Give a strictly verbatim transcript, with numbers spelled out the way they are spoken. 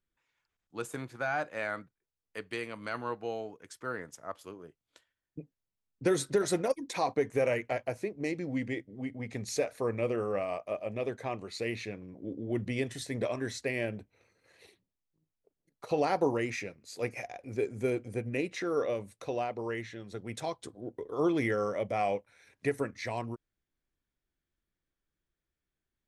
listening to that and it being a memorable experience. Absolutely. There's there's another topic that I I think maybe we be, we we can set for another uh, another conversation. Would be interesting to understand collaborations, like the the the nature of collaborations. Like we talked earlier about different genres